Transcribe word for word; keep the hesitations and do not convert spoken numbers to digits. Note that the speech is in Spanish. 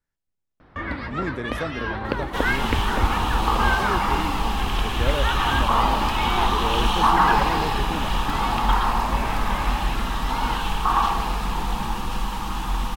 Muy interesante lo que comentás. Porque ahora es una